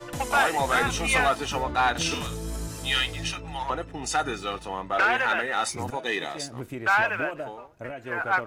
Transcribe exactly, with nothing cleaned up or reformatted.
آقای مابعدی چون صحبت شما قطع شد میانگین شد ماهانه پانصد هزار تومان برای همه اصناف و غیر اصناف. بله بله.